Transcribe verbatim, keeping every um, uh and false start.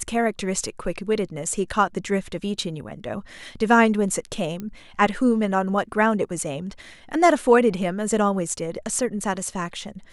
characteristic quick-wittedness he caught the drift of each innuendo, divined whence it came, at whom and on what ground it was aimed, and that afforded him, as it always did, a certain satisfaction,